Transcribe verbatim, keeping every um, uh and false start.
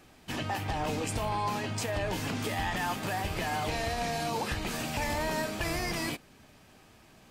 It was time to get up and go.